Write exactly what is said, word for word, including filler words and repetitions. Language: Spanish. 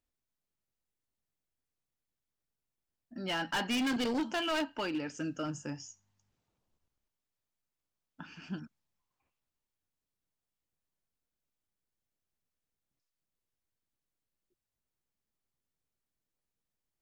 Ya, ¿a ti no te gustan los spoilers entonces?